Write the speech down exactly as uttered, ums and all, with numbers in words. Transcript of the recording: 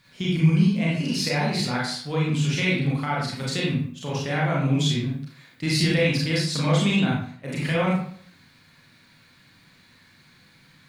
Hegemoni er en helt særlig slags, hvor den socialdemokratiske fortælling står stærkere end nogensinde. Det siger dagens gæst, som også mener, at det kræver